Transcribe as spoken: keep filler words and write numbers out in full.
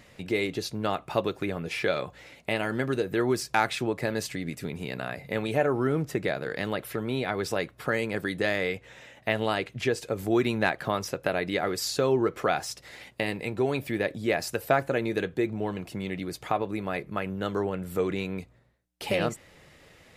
gay, just not publicly on the show. And I remember that there was actual chemistry between he and I, and we had a room together. And like, for me, I was like praying every day and like just avoiding that concept, that idea. I was so repressed. And and going through that, yes, the fact that I knew that a big Mormon community was probably my my number one voting camp. Thanks.